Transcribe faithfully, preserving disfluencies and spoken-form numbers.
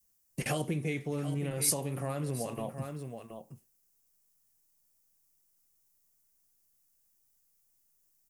helping people and, you know, solving crimes and whatnot. Crimes and whatnot.